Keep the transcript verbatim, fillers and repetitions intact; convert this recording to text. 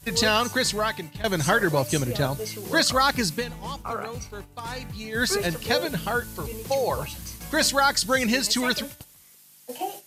to town. Chris Rock and Kevin Hart are both coming to town. Chris Rock has been off the road for five years and Kevin Hart for four. Chris Rock's bringing his tour through. Okay.